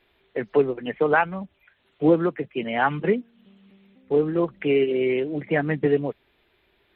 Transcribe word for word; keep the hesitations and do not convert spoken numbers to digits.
el pueblo venezolano, pueblo que tiene hambre, pueblo que últimamente vemos